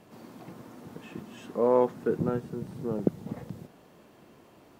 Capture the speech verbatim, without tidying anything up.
It should just all fit nice and snug.